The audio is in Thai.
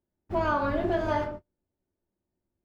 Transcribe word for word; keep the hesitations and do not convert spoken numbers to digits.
เปล่าไม่เป็นไร